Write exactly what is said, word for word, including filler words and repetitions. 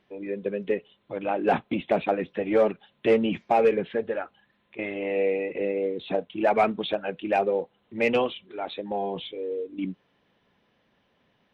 evidentemente pues la, las pistas al exterior, tenis, pádel, etcétera, que eh, se alquilaban, pues se han alquilado menos, las hemos eh, limpiado